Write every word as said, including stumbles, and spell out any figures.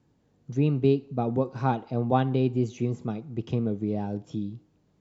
dream big but work hard and one day these dreams might became a reality